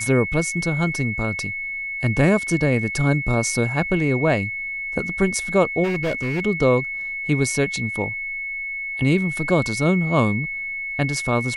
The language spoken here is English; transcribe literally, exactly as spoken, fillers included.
There a pleasanter hunting party, and day after day the time passed so happily away that the prince forgot all about the little dog he was searching for, and even forgot his own home and his father's